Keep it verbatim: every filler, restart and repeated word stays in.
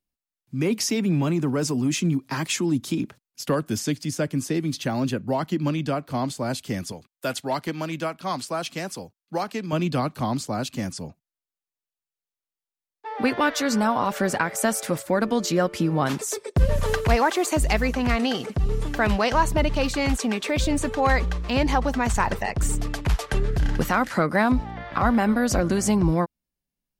Make saving money the resolution you actually keep. Start the sixty-second savings challenge at rocketmoney.com slash cancel. That's rocketmoney.com slash cancel. rocketmoney.com slash cancel. Weight Watchers now offers access to affordable G L P ones. Weight Watchers has everything I need, from weight loss medications to nutrition support and help with my side effects. With our program, our members are losing more.